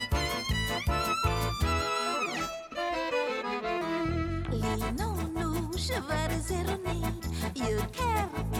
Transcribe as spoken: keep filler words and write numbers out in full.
Lean on, no, chevar zero need. You care.